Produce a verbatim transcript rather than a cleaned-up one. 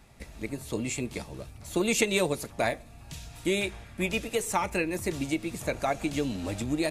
लेकिन सॉल्यूशन क्या होगा? सॉल्यूशन ये हो सकता है कि पीडीपी के साथ रहने से बीजेपी की सरकार की जो मजबूरियां